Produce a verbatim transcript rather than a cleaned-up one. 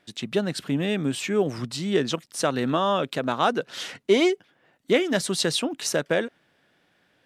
Vous étiez bien exprimé, monsieur, on vous dit, il y a des gens qui te serrent les mains, camarades. Et il y a une association qui s'appelle